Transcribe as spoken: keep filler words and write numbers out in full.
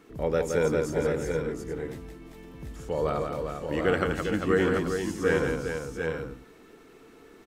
all that sand is gonna fall out. You're gonna have huge grains of sand.